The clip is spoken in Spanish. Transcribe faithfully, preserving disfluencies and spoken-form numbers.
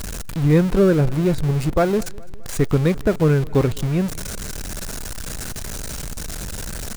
y dentro de las vías municipales se conecta con el corregimiento